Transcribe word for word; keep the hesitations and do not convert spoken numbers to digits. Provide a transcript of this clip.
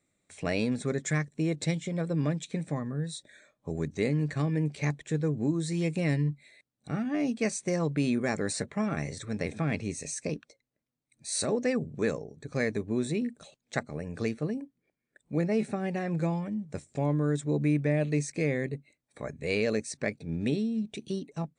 Flames would attract the attention of the Munchkin farmers, who would then come and capture the Woozy again. I guess they'll be rather surprised when they find he's escaped." "So they will," declared the Woozy, chuckling gleefully. "When they find I'm gone, the farmers will be badly scared, for they'll expect me to eat up